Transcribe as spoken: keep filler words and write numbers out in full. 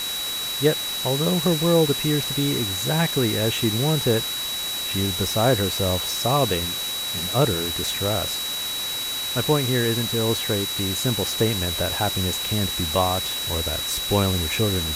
Yet, although her world appears to be exactly as she'd want it, she is beside herself, sobbing in utter distress. My point here isn't to illustrate the simple statement that happiness can't be bought, or that spoiling your children is